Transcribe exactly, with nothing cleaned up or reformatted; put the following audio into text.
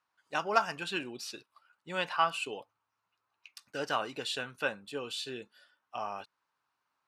亚伯拉罕就是如此，因为他所得着一个身份就是呃